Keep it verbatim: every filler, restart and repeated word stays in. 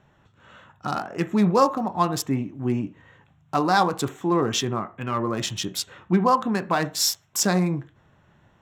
Uh, if we welcome honesty, we allow it to flourish in our in our relationships. We welcome it by saying,